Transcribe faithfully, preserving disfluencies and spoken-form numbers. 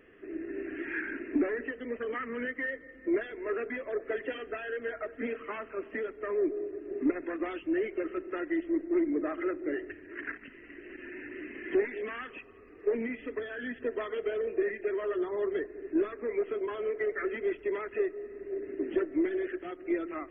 दहशत मुसलमान होने के मैं मजहबी और कल्चरल दायरे में अपनी खास हस्ती रखता हूं। मैं बर्दाश्त नहीं कर सकता कि इसमें कोई मुदाखलत करे। तेईस मार्च उन्नीस सौ बयालीस को बाबा बैरून देही दरवाजा लाहौर में लाखों मुसलमानों के एक अजीब इज्तिमा से जब मैंने खिताब किया था,